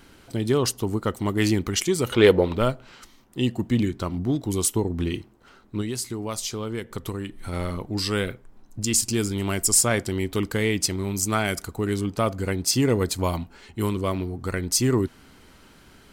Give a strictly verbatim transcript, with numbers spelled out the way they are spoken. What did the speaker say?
Понятное дело, что вы как в магазин пришли за хлебом, да, и купили там булку за сто рублей. Но если у вас человек, который э, уже десять лет занимается сайтами и только этим, и он знает, какой результат гарантировать вам, и он вам его гарантирует,